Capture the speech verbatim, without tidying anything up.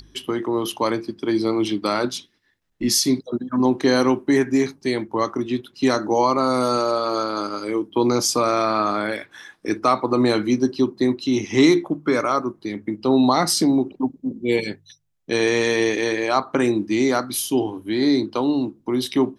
estou aí com meus quarenta e três anos de idade. E sim, também eu não quero perder tempo. Eu acredito que agora eu estou nessa etapa da minha vida que eu tenho que recuperar o tempo. Então, o máximo que eu puder é, é aprender, absorver. Então, por isso que eu